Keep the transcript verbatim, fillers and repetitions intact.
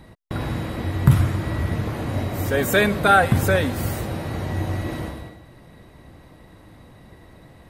sesenta y seis.